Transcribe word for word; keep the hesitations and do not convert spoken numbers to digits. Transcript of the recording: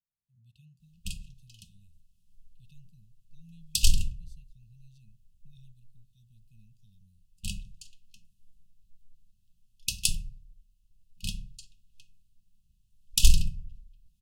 बिथांखौ जोथोन लायो। बिथांखौ गावनि बिमाखौ गोसोखांहोनायजों महाबीरखौ आबेग गोनां खालामो।